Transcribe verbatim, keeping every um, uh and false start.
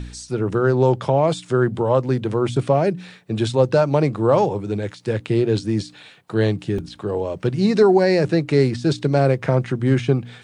that are very low cost, very broadly diversified, and just let that money grow over the next decade as these grandkids grow up. But either way, I think a systematic contribution